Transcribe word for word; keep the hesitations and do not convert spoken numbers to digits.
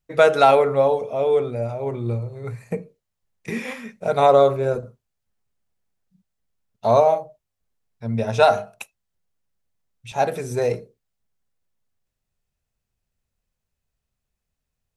بدلة أول ما أول أول أول يا نهار أبيض. أه، كان بيعشقك. مش عارف إزاي.